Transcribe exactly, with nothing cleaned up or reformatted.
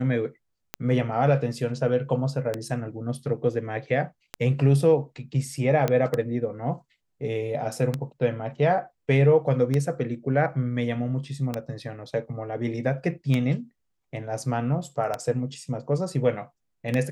me, me llamaba la atención saber cómo se realizan algunos trucos de magia, e incluso que quisiera haber aprendido, ¿no? Eh, a hacer un poquito de magia, pero cuando vi esa película me llamó muchísimo la atención, o sea, como la habilidad que tienen en las manos para hacer muchísimas cosas, y bueno, en este